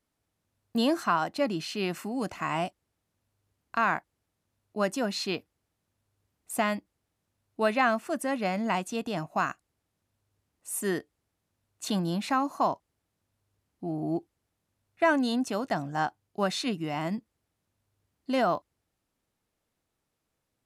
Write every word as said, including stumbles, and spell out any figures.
您好，这里是服务台。二，我就是。三，我让负责人来接电话。四，请您稍后。五，让您久等了，我是袁。六。